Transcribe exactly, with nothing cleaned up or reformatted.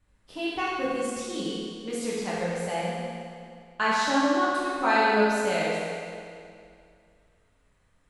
Came back with his tea, Mister Tepper said. I shall not require you upstairs.